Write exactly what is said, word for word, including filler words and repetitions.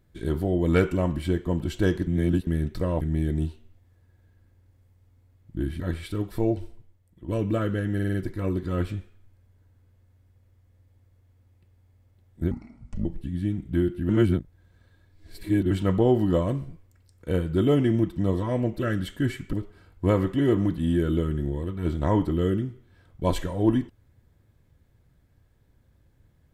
En voor we ledlampjes komt, dan steekt het niet meer in trouw meer niet. Dus als je het ook vol, wel blij ben met de kelderkruisje. Ja, mopje gezien, deurtje mussen. Het gaat dus naar boven gaan. Uh, de leuning moet ik nog allemaal een klein discussie. Welke kleur moet die uh, leuning worden? Dat is een houten leuning. Was geolied.